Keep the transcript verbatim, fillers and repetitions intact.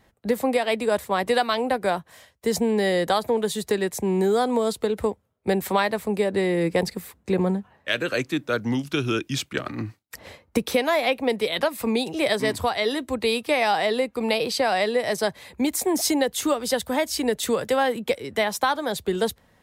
Det fungerer rigtig godt for mig. Det er der mange, der gør. Det er sådan, øh, der er også nogen, der synes, det er lidt sådan nederen måde at spille på. Men for mig, der fungerer det ganske glimrende. Er det rigtigt, der er et move, der hedder Isbjørnen? Det kender jeg ikke, men det er der formentlig. Altså, mm. jeg tror, alle bodegaer og alle gymnasier og alle... Altså, mit sådan signatur, hvis jeg skulle have et signatur, det var, da jeg startede med at spille, der